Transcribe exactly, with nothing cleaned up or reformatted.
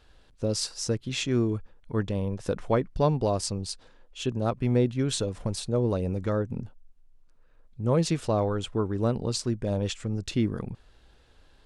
Thus Sekishiu ordained that white plum blossoms should not be made use of when snow lay in the garden. Noisy flowers were relentlessly banished from the tea room.